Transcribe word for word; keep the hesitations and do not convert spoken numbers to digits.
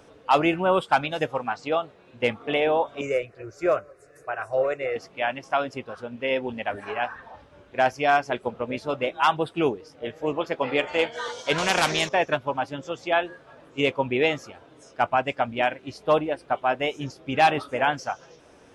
abrir nuevos caminos de formación, de empleo y de inclusión para jóvenes que han estado en situación de vulnerabilidad. Gracias al compromiso de ambos clubes, el fútbol se convierte en una herramienta de transformación social y de convivencia, capaz de cambiar historias, capaz de inspirar esperanza,